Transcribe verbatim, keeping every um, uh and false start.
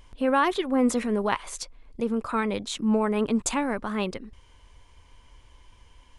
He arrived at Windsor from the west, leaving carnage, mourning and terror behind him.